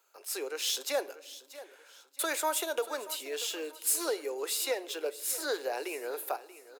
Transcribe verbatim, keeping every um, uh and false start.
自由的实践的。所以说现在的问题是自由限制了自然令人反，